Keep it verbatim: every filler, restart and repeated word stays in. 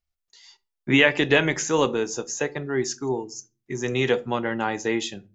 The academic syllabus of secondary schools is in need of modernization.